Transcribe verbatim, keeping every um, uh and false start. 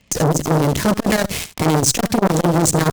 So it's an interpreter and instructing the ladies not